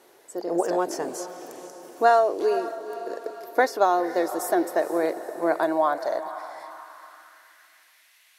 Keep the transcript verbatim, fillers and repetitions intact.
So it is in, in what sense? Well, we first of all, there's the sense that we're we're unwanted.